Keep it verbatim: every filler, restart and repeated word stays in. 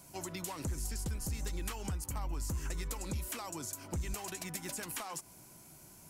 Already won consistency, then you know man's powers. And you don't need flowers when you know that you did your ten thousand.